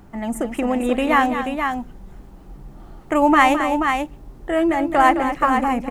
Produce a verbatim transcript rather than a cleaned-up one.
อ่านหนังสือพิมพ์วันนี้หรือยังหรือยังรู้ไหมรู้ไหมเรื่องนั้นกลายเป็นข่าวใหญ่ไป